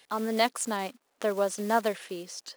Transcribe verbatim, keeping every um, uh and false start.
On the next night there was another feast,